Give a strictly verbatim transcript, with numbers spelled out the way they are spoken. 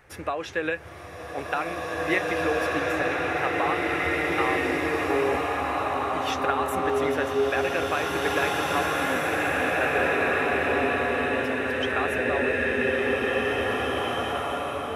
Baustelle und dann wirklich los ging es in Kapan, ähm, wo ich Straßen- bzw. Bergarbeiten begleitet habe, zum Straßenbau.